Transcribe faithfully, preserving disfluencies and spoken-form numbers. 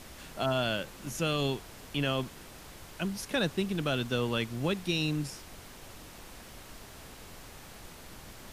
Uh, so, you know, I'm just kind of thinking about it, though. Like, what games